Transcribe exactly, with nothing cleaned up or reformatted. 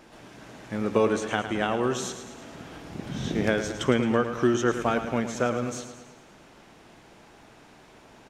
And the boat is Happy Hours. She has twin Merc Cruiser five point sevens.